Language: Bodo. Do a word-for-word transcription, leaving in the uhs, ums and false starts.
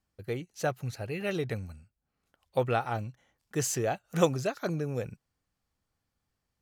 बागै जाफुंसारै रायलायदोंमोन, अब्ला आं गोसोआ रंजाखांदोंमोन।